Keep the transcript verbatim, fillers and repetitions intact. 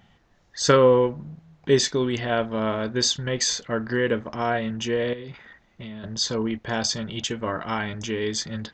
So basically we have uh, this makes our grid of I and J, and so we pass in each of our I and J's into